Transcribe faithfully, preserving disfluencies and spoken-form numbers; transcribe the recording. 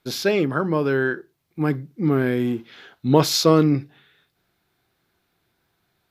the same. Her mother, my my Mutt's son,